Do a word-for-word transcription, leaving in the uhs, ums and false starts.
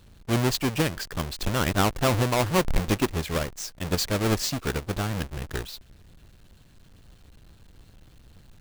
When Mister Jenks comes tonight, I'll tell him I'll help him to get his rights and discover the secret of the diamond makers.